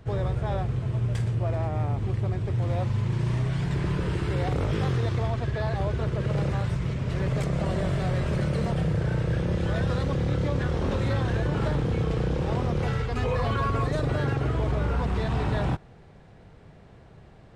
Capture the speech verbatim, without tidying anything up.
de avanzada para justamente poder eh, avanzar, ya que vamos a esperar a otras personas más en esta ruta variante veinte veintiuno. Con esto damos inicio a un segundo día de ruta. Vámonos prácticamente a Puerto Vallarta por los grupos que ya nos dijeron.